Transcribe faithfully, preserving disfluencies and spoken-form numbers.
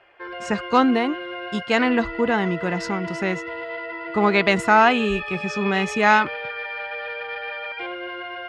se esconden y quedan en lo oscuro de mi corazón. Entonces, como que pensaba y que Jesús me decía,